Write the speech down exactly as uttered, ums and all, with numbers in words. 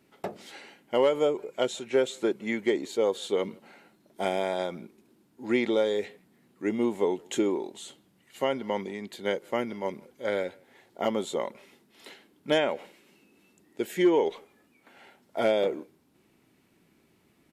However, I suggest that you get yourself some um, relay removal tools. Find them on the internet, find them on uh, Amazon. Now, the fuel. Uh,